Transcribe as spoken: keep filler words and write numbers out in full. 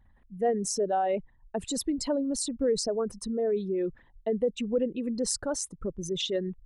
Then, said I, I've just been telling Mister Bruce I wanted to marry you, and that you wouldn't even discuss the proposition.